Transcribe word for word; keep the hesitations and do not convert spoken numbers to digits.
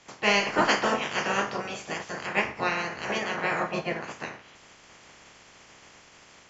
But because I told him I don't want to miss lesson, I very 乖 [one] I mean I'm very obedient last time.